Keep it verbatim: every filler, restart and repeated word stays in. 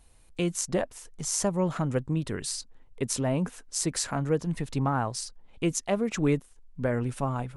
Its depth is several hundred meters, its length six hundred fifty miles, its average width barely five.